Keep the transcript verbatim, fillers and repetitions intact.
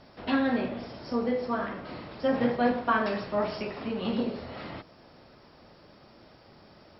panic, so that's why. Just that's why banners for sixty minutes.